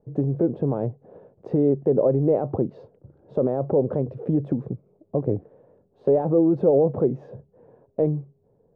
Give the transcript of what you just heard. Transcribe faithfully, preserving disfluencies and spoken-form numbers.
PlayStation fem til mig til den ordinære pris, som er på omkring de fire tusind. Okay. Så jeg har været ude til overpris. Ikke?